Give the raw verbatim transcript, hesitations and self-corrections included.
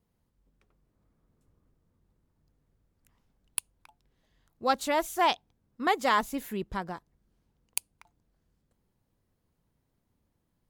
Wɔkyerɛ sɛ mɛgya ase firi Paga.